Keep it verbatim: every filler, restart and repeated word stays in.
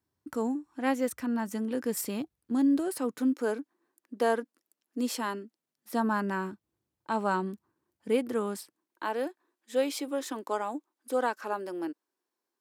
खौ राजेश खान्नाजों लोगोसे मोनद' सावथुनफोर दर्द, निशान, जमाना, आवाम, रेड र'ज आरो जय शिव शंकराव जरा खालामदोंमोन।